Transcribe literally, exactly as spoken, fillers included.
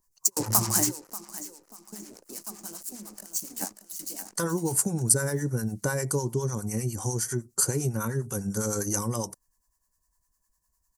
就放宽放宽放宽也放宽了父母的签证，是这样。但如果父母在日本待够多少年以后，是可以拿日本的养老